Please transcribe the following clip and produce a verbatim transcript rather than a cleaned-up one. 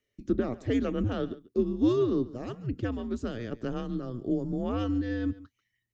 där, hela den här röran kan man väl säga att det handlar om. Och han,